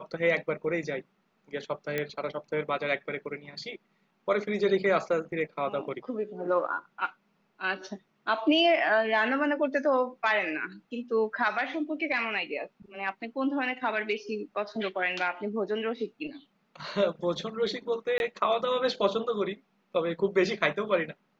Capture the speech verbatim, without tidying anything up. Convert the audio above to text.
সপ্তাহে একবার করেই যাই, গিয়ে সপ্তাহের সারা সপ্তাহের বাজার একবারে করে নিয়ে আসি, পরে ফ্রিজে রেখে আস্তে আস্তে ধীরে খাওয়া দাওয়া করি। খুবই ভালো। আ- আ- আচ্ছা, আপনি রান্না বান্না করতে তো পারেন না, কিন্তু খাবার সম্পর্কে কেমন আইডিয়া আছে? মানে আপনি কোন ধরনের খাবার বেশি পছন্দ করেন, বা আপনি ভোজন রসিক কিনা? ভোজন রসিক বলতে খাওয়া দাওয়া বেশ পছন্দ করি, তবে খুব বেশি খাইতেও পারি না।